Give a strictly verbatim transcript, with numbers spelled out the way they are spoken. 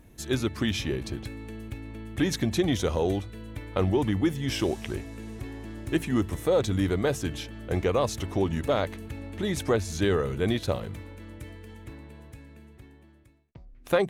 is appreciated. Please continue to hold, and we'll be with you shortly. If you would prefer to leave a message and get us to call you back, please press zero at any time. Thank you.